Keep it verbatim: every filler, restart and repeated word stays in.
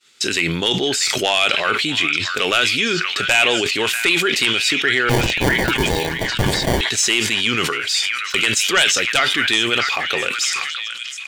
This is a mobile squad R P G that allows you to battle with your favorite team of superheroes to save the universe against threats like Doctor Doom and Apocalypse.